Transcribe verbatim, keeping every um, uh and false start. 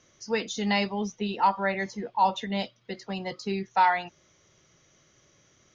switch enables the operator to alternate between the two firing.